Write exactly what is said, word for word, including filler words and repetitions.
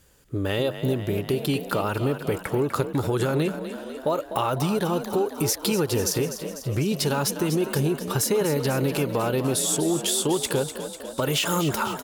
मैं अपने बेटे की कार में पेट्रोल खत्म हो जाने और आधी रात को इसकी वजह से बीच रास्ते में कहीं फंसे रह जाने के बारे में सोच सोच कर परेशान था।